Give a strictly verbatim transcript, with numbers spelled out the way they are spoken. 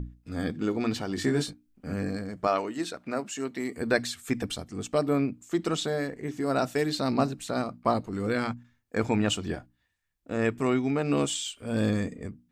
ε, λεγόμενες αλυσίδες ε, παραγωγής, από την άποψη ότι εντάξει, φύτεψα τέλος πάντων, φύτρωσε, ήρθε η ώρα, θέρισα, μάζεψα, πάρα πολύ ωραία, έχω μια σοδιά. Ε, προηγουμένως ε,